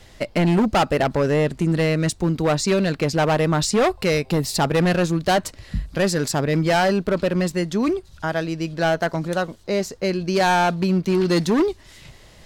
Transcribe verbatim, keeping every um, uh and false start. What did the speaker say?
en lupa per a poder tindre més puntuació en el que és la baremació, que, que sabrem els resultats, res, els sabrem ja el proper mes de juny, ara li dic la data concreta, és el dia vint-i-u de juny,